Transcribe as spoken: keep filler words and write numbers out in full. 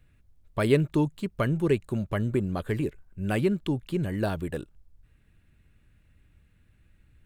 பயன்தூக்கிப் பண்புரைக்கும் பண்பின் மகளிர் நயன்தூக்கி நள்ளா விடல்